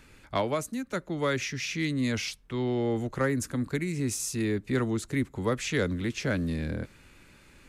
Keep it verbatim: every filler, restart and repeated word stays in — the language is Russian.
А у вас нет такого ощущения, что в украинском кризисе первую скрипку вообще англичане